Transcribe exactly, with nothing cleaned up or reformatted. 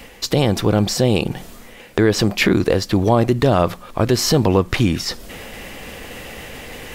stands what I'm saying. There is some truth as to why the dove are the symbol of peace.